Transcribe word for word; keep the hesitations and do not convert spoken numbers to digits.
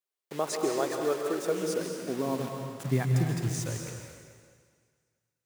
The muscular likes to work for its own sake, or rather, for the activity's sake.